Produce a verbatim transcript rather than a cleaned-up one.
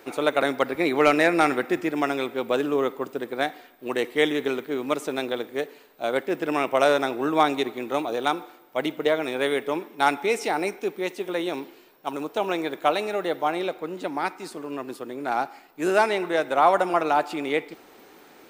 சொல்ல கடமைப்பட்டிருக்கேன். இவ்வளோ நேரம் நான் வெட்டு தீர்மானங்களுக்கு பதில் கொடுத்துருக்கிறேன். உங்களுடைய கேள்விகளுக்கு விமர்சனங்களுக்கு வெட்டு தீர்மானம் பல நாங்கள் உள்வாங்கியிருக்கின்றோம். அதெல்லாம் படிப்படியாக நிறைவேற்றும். நான் பேசிய அனைத்து பேச்சுக்களையும் நம்முடைய முத்தமிழர் கலைஞருடைய பாணியில் கொஞ்சம் மாற்றி சொல்லணும் அப்படின்னு சொன்னீங்கன்னா, இதுதான் எங்களுடைய திராவிட மாடல் ஆட்சியின் ஏற்றி